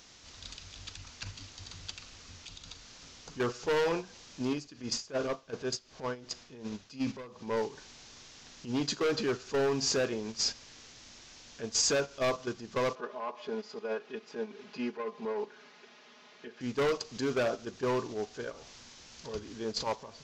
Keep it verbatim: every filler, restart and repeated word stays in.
Your phone needs to be set up at this point in debug mode. You need to go into your phone settings and set up the developer options so that it's in debug mode. If you don't do that, the build will fail, or the, the install process.